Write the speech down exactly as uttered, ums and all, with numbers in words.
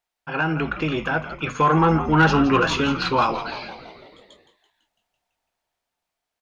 De gran ductilitat i formen unes ondulacions suaus.